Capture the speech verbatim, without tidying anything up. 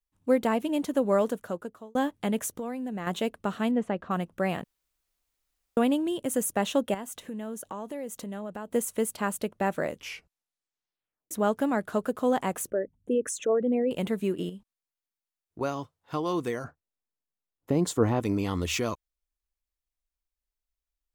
We're diving into the world of Coca-Cola and exploring the magic behind this iconic brand. Joining me is a special guest who knows all there is to know about this fizztastic beverage. Let's welcome our Coca-Cola expert, the extraordinary interviewee. Well, hello there. Thanks for having me on the show.